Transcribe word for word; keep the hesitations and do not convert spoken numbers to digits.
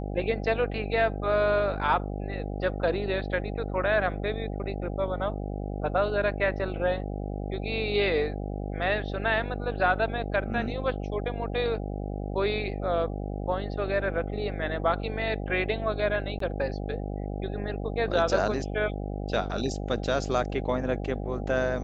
लेकिन चलो ठीक है, अब आपने जब कर ही रहे हो स्टडी तो थोड़ा यार हम पे भी थोड़ी कृपा बनाओ, बताओ जरा क्या चल रहा है। क्योंकि ये मैं सुना है, मतलब ज्यादा मैं करता नहीं हूँ, बस छोटे मोटे कोई कॉइन्स वगैरह रख लिए मैंने, बाकी मैं ट्रेडिंग वगैरह नहीं करता इस पे, क्योंकि मेरे को क्या ज्यादा कुछ चालीस पचास लाख के कॉइन रख के बोलता है